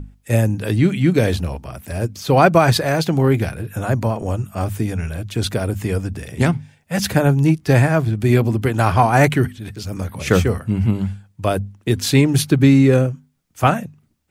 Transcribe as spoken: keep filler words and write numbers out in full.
And uh, you you guys know about that. So I, buy, I asked him where he got it, and I bought one off the internet. Just got it the other day. Yeah. That's kind of neat to have, to be able to bring. Now, how accurate it is, I'm not quite sure. sure. Mm-hmm. But it seems to be uh, fine.